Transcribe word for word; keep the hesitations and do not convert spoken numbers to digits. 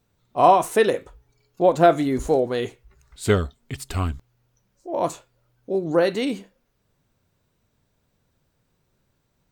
Ah, Philip, what have you for me? Sir, it's time. What? Already?